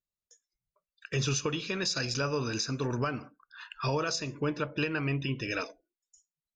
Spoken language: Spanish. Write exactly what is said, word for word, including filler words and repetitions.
En sus orígenes aislado del centro urbano, ahora se encuentra plenamente integrado.